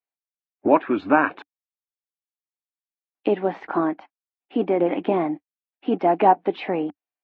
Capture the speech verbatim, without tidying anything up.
What was that? It was Scott. He did it again. He dug up the tree.